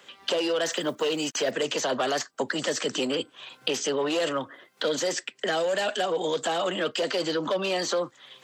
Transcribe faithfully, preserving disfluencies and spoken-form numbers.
que hay obras que no puede iniciar, pero hay que salvar las poquitas que tiene este gobierno. Entonces, la obra, la Bogotá-Orinoquía, que desde un comienzo